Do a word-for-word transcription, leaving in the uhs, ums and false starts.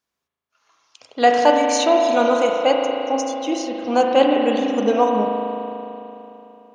La traduction qu'il en aurait faite constitue ce qu'on appelle le Livre de Mormon.